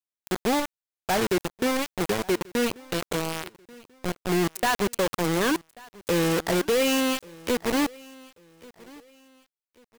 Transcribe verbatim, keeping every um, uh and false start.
בא לידי ביטוי, מגיע לידי ביטוי מיוצג לצורך העניין על ידי ארגונים